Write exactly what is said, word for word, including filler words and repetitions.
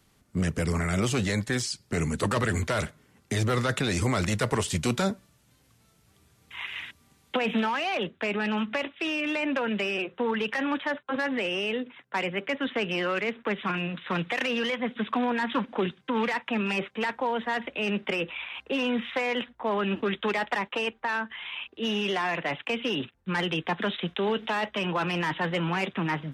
Me perdonarán los oyentes, pero me toca preguntar, ¿es verdad que le dijo maldita prostituta? Pues no él, pero en un perfil en donde publican muchas cosas de él, parece que sus seguidores pues son, son terribles. Esto es como una subcultura que mezcla cosas entre incels con cultura traqueta, y la verdad es que sí, maldita prostituta, tengo amenazas de muerte, unas